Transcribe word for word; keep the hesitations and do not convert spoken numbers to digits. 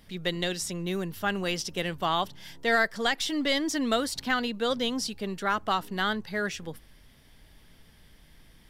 If you've been noticing new and fun ways to get involved, there are collection bins in most county buildings. You can drop off non-perishable